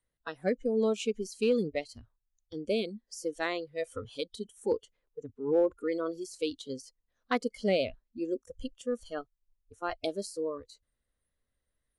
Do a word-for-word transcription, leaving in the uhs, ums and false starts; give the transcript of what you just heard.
I hope your lordship is feeling better." And then, surveying her from head to foot, with a broad grin on his features, "I declare you look the picture of health, if I ever saw it."